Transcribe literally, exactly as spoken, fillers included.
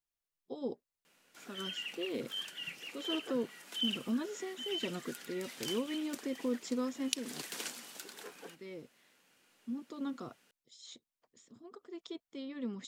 を探して、そうすると、なんか同じ先生じゃなくて、やっぱ曜日によってこう違う先生になってるので、本当なんかし本格的っていうよりも